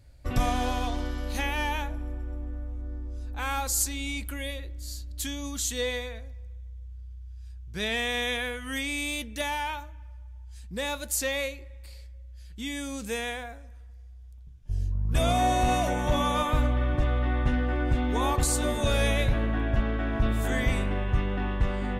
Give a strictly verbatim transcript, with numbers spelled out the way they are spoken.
All have our secrets to share, buried down, never take you there. No one walks away free,